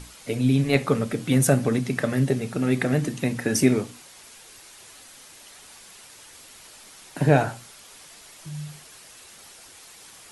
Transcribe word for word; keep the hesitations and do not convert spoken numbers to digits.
en línea con lo que piensan políticamente ni económicamente, tienen que decirlo. Ajá.